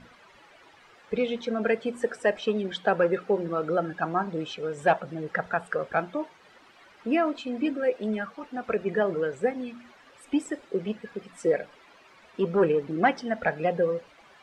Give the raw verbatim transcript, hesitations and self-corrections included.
Прежде чем обратиться к сообщениям штаба Верховного Главнокомандующего Западного и Кавказского фронтов, я очень бегло и неохотно пробегал глазами список убитых офицеров и более внимательно проглядывал